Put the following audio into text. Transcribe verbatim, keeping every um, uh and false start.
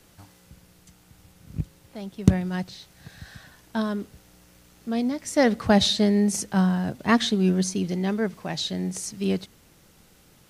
Thank you very much. Um, my next set of questions, uh, actually we received a number of questions via